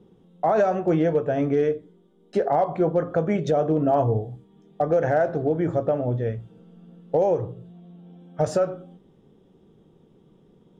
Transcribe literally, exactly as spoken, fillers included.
आज हमको ये बताएंगे कि आपके ऊपर कभी जादू ना हो, अगर है तो वो भी ख़त्म हो जाए, और हसद